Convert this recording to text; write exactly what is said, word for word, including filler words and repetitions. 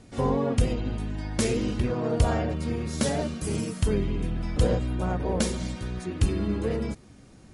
for me. Gave your life to set me free. Lift my voice to you in